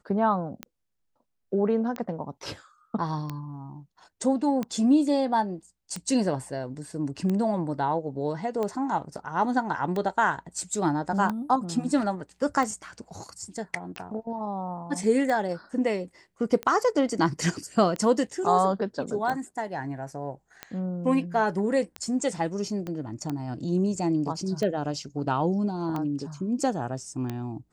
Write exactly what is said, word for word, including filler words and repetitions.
그냥 올인하게 된 것 같아요. 아, 저도 김희재만 집중해서 봤어요. 무슨 뭐 김동원 뭐 나오고 뭐 해도 상관없어. 아무 상관 안 보다가 집중 안 하다가 음, 아, 음. 김희재만 나오면 끝까지 다 두고 어, 진짜 잘한다. 아, 우와. 제일 잘해. 근데 그렇게 빠져들진 않더라고요. 저도 트로트 아, 그쵸, 그쵸. 좋아하는 스타일이 아니라서. 음, 그러니까 노래 진짜 잘 부르시는 분들 많잖아요. 이미자님도 맞아, 진짜 잘하시고 나훈아님도 맞아. 진짜 잘하시잖아요.